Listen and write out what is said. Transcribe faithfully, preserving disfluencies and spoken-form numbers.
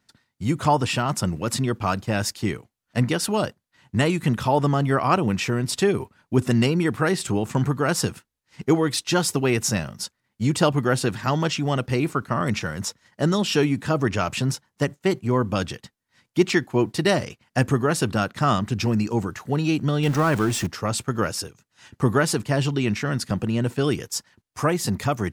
You call the shots on what's in your podcast queue. And guess what? Now you can call them on your auto insurance too with the Name Your Price tool from Progressive. It works just the way it sounds. You tell Progressive how much you want to pay for car insurance, and they'll show you coverage options that fit your budget. Get your quote today at Progressive dot com to join the over twenty-eight million drivers who trust Progressive. Progressive Casualty Insurance Company and Affiliates. Price and coverage